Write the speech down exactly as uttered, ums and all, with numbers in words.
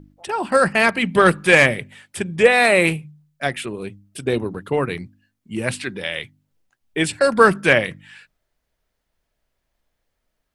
tell her happy birthday. Today, actually, today we're recording. Yesterday is her birthday.